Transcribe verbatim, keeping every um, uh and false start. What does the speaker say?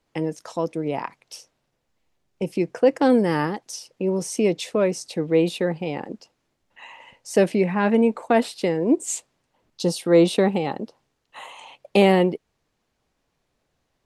and it's called React. If you click on that, you will see a choice to raise your hand. So if you have any questions, just raise your hand. And